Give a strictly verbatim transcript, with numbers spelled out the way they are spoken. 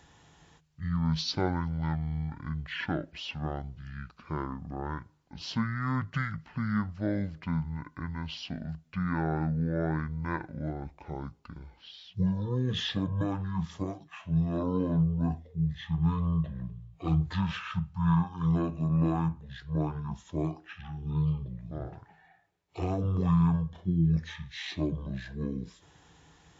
you were selling them in shops around the U K, right? So you were deeply involved in, in a sort of D I Y network, I guess. We were also manufacturing our own records in England and distributing other labels manufactured in England. Right. And we imported some as well.